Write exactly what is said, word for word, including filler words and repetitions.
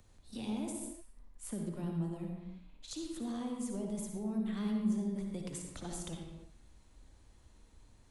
"Yes," said the grandmother. "She flies where the swarm hangs in the thickest cluster."